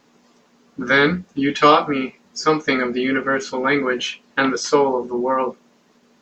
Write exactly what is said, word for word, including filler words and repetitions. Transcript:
Then you taught me something of the universal language and the soul of the world.